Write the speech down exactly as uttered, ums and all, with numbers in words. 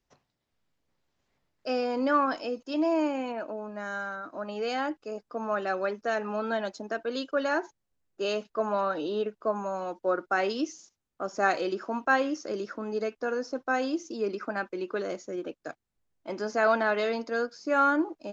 Eh, no, eh, tiene una, una idea que es como la vuelta al mundo en ochenta películas, que es como ir como por país, o sea, elijo un país, elijo un director de ese país y elijo una película de ese director. Entonces hago una breve introducción, eh,